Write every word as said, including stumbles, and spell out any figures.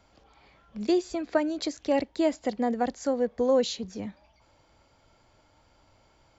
Весь симфонический оркестр на Дворцовой площади.